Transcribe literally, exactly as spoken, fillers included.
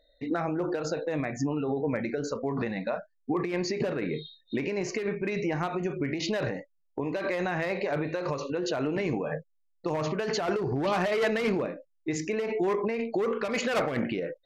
जितना हम लोग कर सकते हैं मैक्सिमम लोगों को मेडिकल सपोर्ट देने का, वो टीएमसी कर रही है। लेकिन इसके विपरीत यहाँ पे जो पिटिशनर है उनका कहना है कि अभी तक हॉस्पिटल चालू नहीं हुआ है। तो हॉस्पिटल चालू हुआ है या नहीं हुआ है, इसके लिए कोर्ट ने कोर्ट कमिश्नर अपॉइंट किया है।